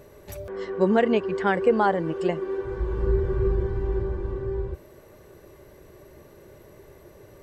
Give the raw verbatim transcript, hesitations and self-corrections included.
वो मरने की ठाण के मारन निकले।